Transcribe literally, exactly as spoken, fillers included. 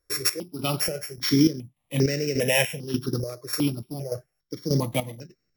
with uncertainty and, and many in the National League for Democracy and the former the former government.